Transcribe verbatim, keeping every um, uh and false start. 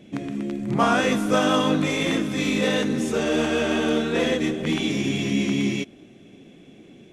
My sound is the answer, let it be.